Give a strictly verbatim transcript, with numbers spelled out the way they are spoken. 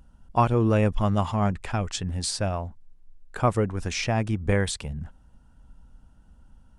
Otto lay upon the hard couch in his cell, covered with a shaggy bearskin.